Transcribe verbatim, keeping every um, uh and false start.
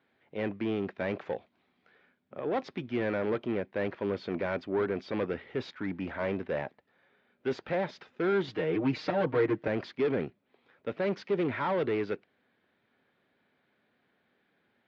and being thankful. Uh, let's begin on looking at thankfulness in God's Word and some of the history behind that. This past Thursday, we celebrated Thanksgiving. The Thanksgiving holiday is a